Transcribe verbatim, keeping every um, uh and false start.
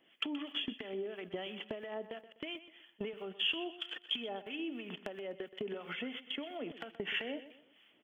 toujours supérieur, eh bien, il fallait adapter les ressources qui arrivent, il fallait adapter leur gestion, et ça c'est fait